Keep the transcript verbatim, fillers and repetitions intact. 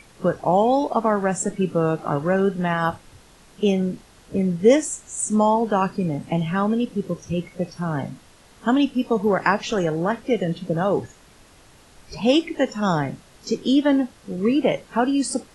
put all of our recipe book, our roadmap in, in this small document, and how many people take the time? How many people who are actually elected and took an oath take the time to even read it? How do you support